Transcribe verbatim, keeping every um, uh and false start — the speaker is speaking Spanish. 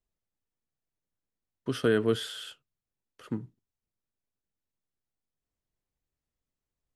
Pues oye, pues, pues